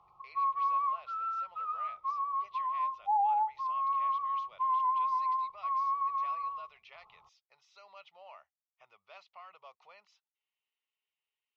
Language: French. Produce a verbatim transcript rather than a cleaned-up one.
eighty percent less than similar brands. Get your hands on buttery soft cashmere sweaters from just sixty bucks, Italian leather jackets, and so much more. And the best part about Quince?